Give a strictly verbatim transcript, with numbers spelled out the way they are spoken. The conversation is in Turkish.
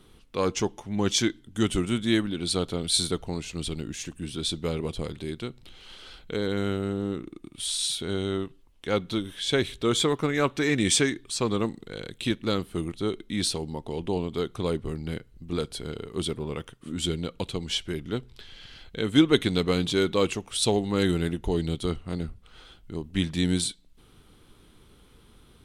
daha çok maçı götürdü diyebiliriz. Zaten siz de konuştunuz, hani üçlük yüzdesi berbat haldeydi. Ee, e, ya şey, Dörsey Bakan'ın yaptığı en iyi şey sanırım e, Keith Lanford'u iyi savunmak oldu. Onu da Clyburn'e Blatt e, özel olarak üzerine atamış belli. E, Wilbeck'in de bence daha çok savunmaya yönelik oynadı. Hani bildiğimiz